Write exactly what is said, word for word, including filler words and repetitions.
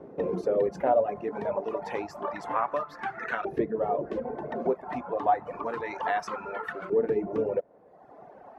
And so it's kind of like giving them a little taste with these pop-ups to kind of figure out what the people are like and what are they asking more for, what are they doing.